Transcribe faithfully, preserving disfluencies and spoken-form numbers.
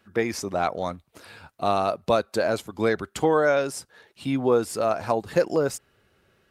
base of that one. Uh, but as for Gleyber Torres, he was uh, held hitless